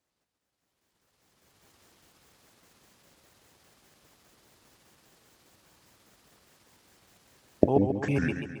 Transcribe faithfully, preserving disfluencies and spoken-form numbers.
Ok.